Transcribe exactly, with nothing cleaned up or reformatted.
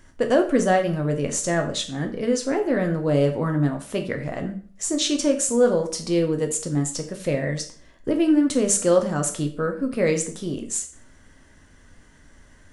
But though presiding over the establishment, it is rather in the way of ornamental figurehead, since she takes little to do with its domestic affairs, leaving them to a skilled housekeeper who carries the keys.